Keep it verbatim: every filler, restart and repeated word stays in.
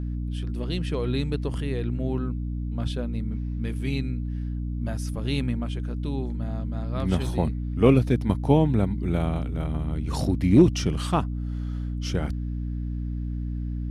של דברים שעולים בתוכי אל מול מה שאני מבין מהספרים, ממה שכתוב, מה, מהרב נכון. שלי. נכון, לא לתת מקום ל, ל, לייחודיות שלך, שאת